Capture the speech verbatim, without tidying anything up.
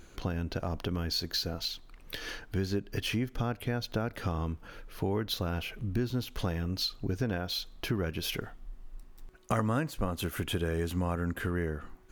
plan to optimize success. Visit achievepodcast.com forward slash business plans with an S to register. Our mind sponsor for today is Modern Career.